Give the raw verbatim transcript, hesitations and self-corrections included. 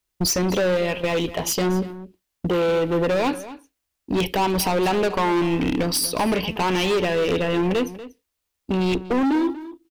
un centro de rehabilitación de, de drogas, y estábamos hablando con los hombres que estaban ahí, era de, era de hombres, y uno